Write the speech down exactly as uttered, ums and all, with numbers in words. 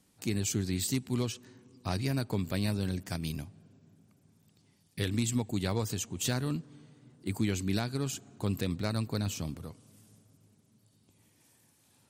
quienes sus discípulos habían acompañado en el camino. El mismo cuya voz escucharon y cuyos milagros contemplaron con asombro.